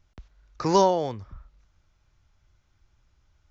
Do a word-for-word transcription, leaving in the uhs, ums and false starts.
клоун